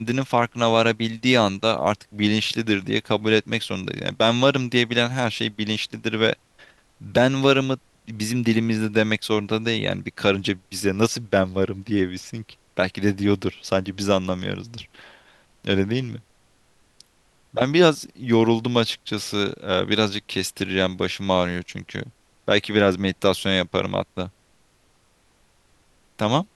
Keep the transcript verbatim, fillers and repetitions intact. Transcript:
kendinin farkına varabildiği anda artık bilinçlidir diye kabul etmek zorundayız. Yani ben varım diyebilen her şey bilinçlidir ve ben varımı bizim dilimizde demek zorunda değil. Yani bir karınca bize nasıl ben varım diyebilsin ki? Belki de diyordur. Sadece biz anlamıyoruzdur. Öyle değil mi? Ben biraz yoruldum açıkçası. Ee, birazcık kestireceğim. Başım ağrıyor çünkü. Belki biraz meditasyon yaparım hatta. Tamam.